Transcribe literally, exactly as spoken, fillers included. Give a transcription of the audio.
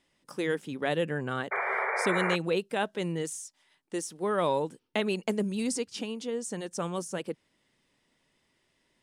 clear if he read it or not. So when they wake up in this this world, I mean, and the music changes, and it's almost like a